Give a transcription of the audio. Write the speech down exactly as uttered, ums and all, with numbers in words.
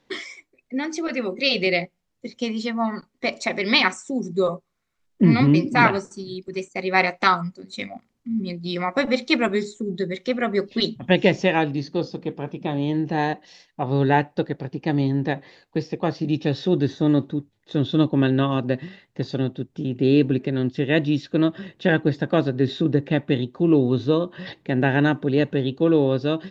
Non ci potevo credere, perché dicevo, per, cioè per me è assurdo, non Mhm, pensavo beh. si potesse arrivare a tanto, dicevo, "Oh mio Dio, ma poi perché proprio il sud? Perché proprio qui? Ma perché c'era il discorso che praticamente, avevo letto che praticamente queste qua si dice al sud sono, tut- sono, sono come al nord, che sono tutti deboli, che non ci reagiscono. C'era questa cosa del sud che è pericoloso, che andare a Napoli è pericoloso,